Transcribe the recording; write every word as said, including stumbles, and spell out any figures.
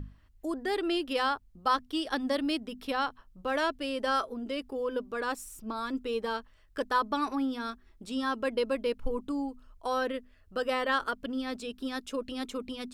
उद्धर में गेआ बाकी अंदर में दिक्खेआ बड़ा पेदा उं'दे कोल बड़ा समान पेदा कताबां होइयां जि'यां बड्डे बड्डे फोटू और बगैरा अपनियां जेह्कियां छोटियां छोटियां